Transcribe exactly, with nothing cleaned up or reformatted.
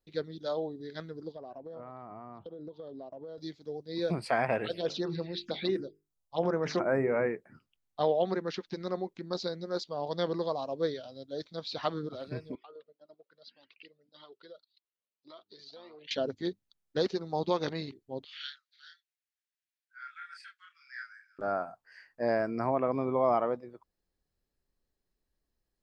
جميل قوي بيغني باللغه العربيه، اه وانا اه بتخيل اللغه العربيه دي في الاغنيه مش عارف. حاجه شبه مستحيله. عمري ما شفت، ايوه ايوه. او عمري ما شفت ان انا ممكن مثلا ان انا اسمع اغنيه باللغه العربيه. انا لقيت نفسي حابب الاغاني وحابب ان انا ممكن اسمع كتير منها وكده. لا ازاي ومش عارف ايه. لقيت ان الموضوع جميل موضوع. انا شايف برضه ان يعني لا، آه، ان هو الاغاني باللغه العربيه دي